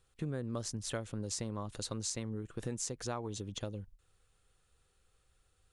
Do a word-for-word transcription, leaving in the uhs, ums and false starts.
Two men mustn't start from the same office on the same route within six hours of each other.